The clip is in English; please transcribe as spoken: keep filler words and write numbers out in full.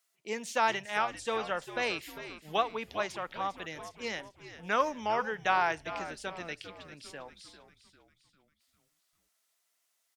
Inside and out, so is our faith, what we place our confidence in. No martyr dies because of something they keep to themselves.